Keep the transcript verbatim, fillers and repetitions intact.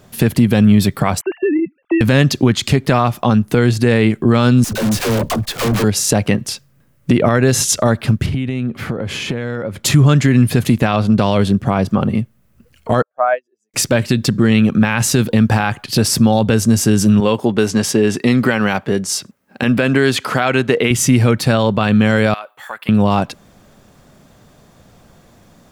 fifty venues across the event, which kicked off on Thursday, runs until October second. The artists are competing for a share of two hundred fifty thousand dollars in prize money. Art Prize is expected to bring massive impact to small businesses and local businesses in Grand Rapids, and vendors crowded the A C Hotel by Marriott parking lot